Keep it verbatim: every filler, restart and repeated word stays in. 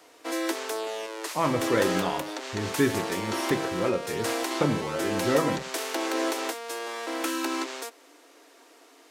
I'm afraid not. He's visiting a sick relative somewhere in Germany.